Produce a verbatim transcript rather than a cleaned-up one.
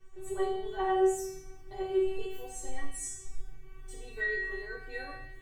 It's labeled as a hateful stance. To be very clear here,